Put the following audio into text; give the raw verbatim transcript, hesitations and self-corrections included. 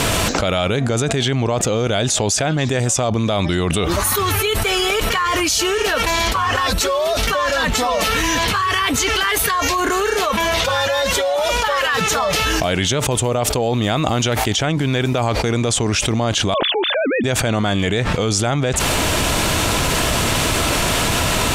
Kararı gazeteci Murat Ağırel sosyal medya hesabından duyurdu. Sosyeteye karışırım. Para çok, para çok. Paracıklar savururum. Para çok, para çok. Ayrıca fotoğrafta olmayan ancak geçen günlerinde haklarında soruşturma açılan medya fenomenleri Özlem ve